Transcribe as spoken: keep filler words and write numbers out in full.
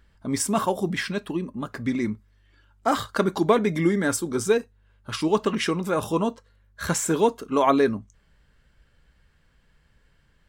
המסמך ערוך הוא בשני טורים מקבילים. אך כמקובל בגילויים מהסוג הזה, השורות הראשונות והאחרונות חסרות לא עלינו.